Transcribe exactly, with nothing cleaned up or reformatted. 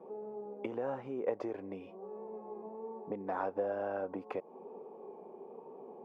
إلهي أجرني من عذابك.